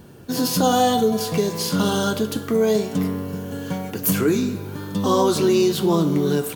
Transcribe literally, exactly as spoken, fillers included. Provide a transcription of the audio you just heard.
As the silence gets harder to break, but three always leaves one left